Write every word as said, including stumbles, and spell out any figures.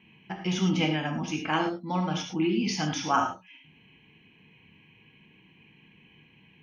És un gènere musical molt masculí i sensual.